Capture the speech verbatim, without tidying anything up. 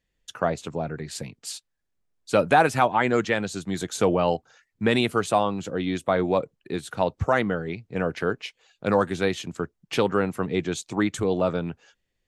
Christ of Latter-day Saints. So that is how I know Janice's music so well. Many of her songs are used by what is called Primary in our church, an organization for children from ages three to eleven